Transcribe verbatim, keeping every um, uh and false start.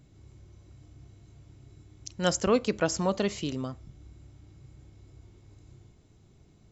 настройки просмотра фильма